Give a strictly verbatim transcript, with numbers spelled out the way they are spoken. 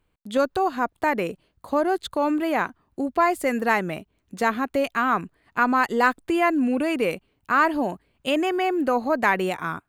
ᱡᱚᱛᱚ ᱦᱟᱯᱛᱟ ᱨᱮ ᱠᱷᱚᱨᱚᱪ ᱠᱚᱢ ᱨᱮᱭᱟᱜ ᱩᱯᱟᱹᱭ ᱥᱮᱱᱫᱨᱟᱭ ᱢᱮ ᱡᱟᱦᱟᱸᱛᱮ ᱟᱢ ᱟᱢᱟᱜ ᱞᱟᱹᱠᱛᱤᱭᱟᱱ ᱢᱩᱨᱟᱹᱭ ᱨᱮ ᱟᱨᱦᱚᱸ ᱮᱱᱮᱢ ᱮᱢ ᱫᱚᱦᱚ ᱫᱟᱲᱮᱭᱟᱜᱼᱟ ᱾